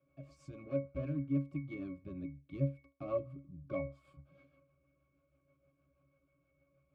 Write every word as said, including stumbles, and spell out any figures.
And what better gift to give than the gift of golf?